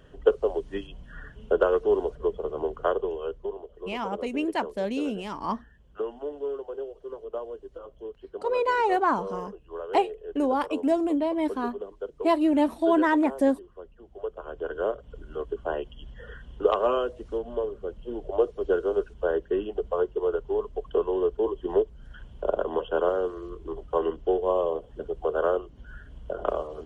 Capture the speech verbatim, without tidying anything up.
درته مو دي دا ټول مسلو سره زمون کار دی ټول مسلو یاไปวิ่งจับเซอรี่อย่างเงี้ยหรอก็ไม่ได้หรือเปล่าคะเอ๊ะหรือว่าอีกเรื่องนึงได้ไหมคะอยากอยู่ในโคนันอยากเจอهغه چې کوم مفاهیم حکومت په جرګه نوټیفای کوي نو په کې به د ټول پښتنو د ټول سیمو مشران قانون پوها خدمتګاران